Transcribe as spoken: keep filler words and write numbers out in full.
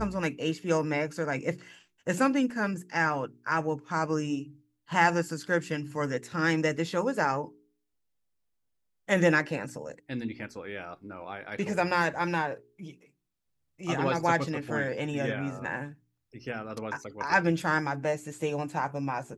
comes on like H B O Max, or like if if something comes out, I will probably have a subscription for the time that the show is out, and then I cancel it. And then you cancel it, yeah. No, I, I because totally I'm not I'm not yeah otherwise, I'm not watching it for point, any other yeah. reason. I, yeah, otherwise it's like what I've been trying my best to stay on top of my